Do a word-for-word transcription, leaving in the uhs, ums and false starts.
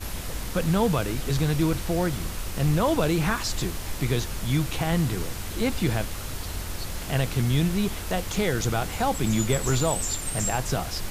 But nobody is going to do it for you. And nobody has to, because you can do it if you have and a community that cares about helping you get results. And that's us.